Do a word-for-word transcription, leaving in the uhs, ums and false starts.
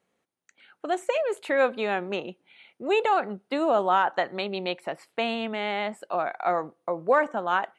Well, the same is true of you and me. We don't do a lot that maybe makes us famous or, or, or worth a lot